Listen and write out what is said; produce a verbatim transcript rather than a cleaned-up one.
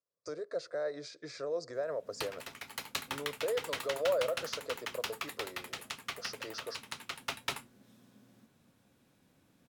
turi kažką iš, iš realaus gyvenimo pasiėmę. Nu taip, nu galvoju, yra kažkokie tai prototipai, kažkokie iš kažkokie.